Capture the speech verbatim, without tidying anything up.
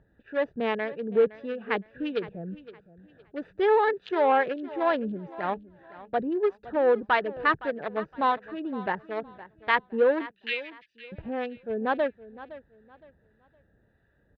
manner in which he had treated him, was still on shore enjoying himself, but he was told by the captain of a small trading vessel that the old Jew was preparing for another